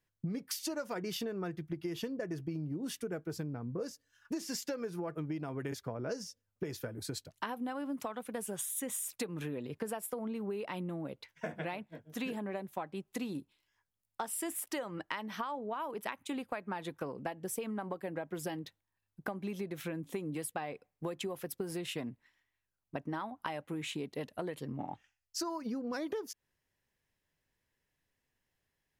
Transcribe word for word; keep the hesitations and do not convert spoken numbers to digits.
mixture of addition and multiplication that is being used to represent numbers. This system is what we nowadays call as place value system. I've never even thought of it as a system, really, because that's the only way I know it, right? three hundred forty-three. A system, and how, wow, it's actually quite magical that the same number can represent a completely different thing just by virtue of its position. But now I appreciate it a little more. So you might have